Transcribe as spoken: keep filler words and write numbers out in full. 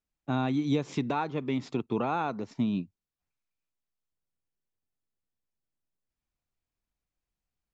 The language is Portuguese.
Ah, e, e a cidade é bem estruturada, assim?